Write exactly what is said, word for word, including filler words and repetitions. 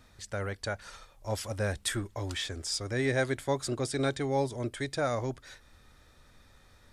Director of the Two Oceans. So there you have it, folks. Nkosinathi Walls on Twitter. I hope